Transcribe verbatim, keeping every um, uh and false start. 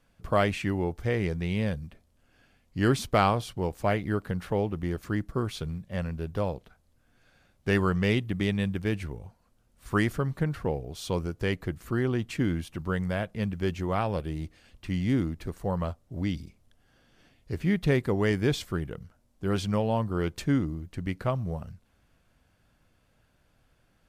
price you will pay in the end. Your spouse will fight your control to be a free person and an adult. They were made to be an individual, free from control, so that they could freely choose to bring that individuality to you to form a we. If you take away this freedom, there is no longer a two to become one.